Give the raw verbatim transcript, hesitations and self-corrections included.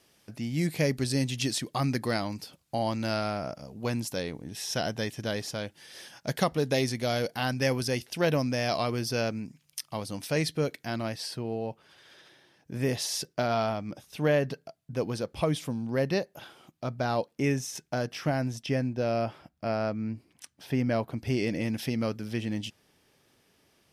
the U K Brazilian Jiu-Jitsu Underground on uh, Wednesday, it was Saturday today, so a couple of days ago, and there was a thread on there. I was um, I was on Facebook and I saw this um, thread that was a post from Reddit about is a transgender um, female competing in female division in